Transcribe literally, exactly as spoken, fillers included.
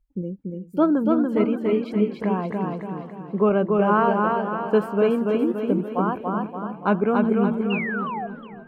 Словно в нем царит вечный праздник. Город Гага со своим таинственным парком, огромным